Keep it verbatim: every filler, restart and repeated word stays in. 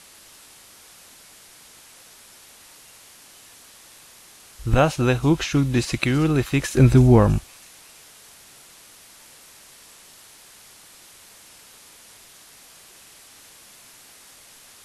Thus the hook should be securely fixed in the worm.